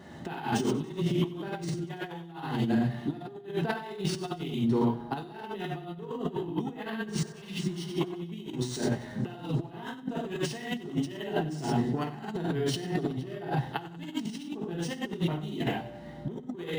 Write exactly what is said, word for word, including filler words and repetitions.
Taggio, le difficoltà di studiare online, la povertà e l'isolamento, allarme e abbandono dopo due anni di sacrifici con il virus, dal quaranta per cento di Gela, il quaranta per cento di Gela al venticinque per cento di Pavia. Dunque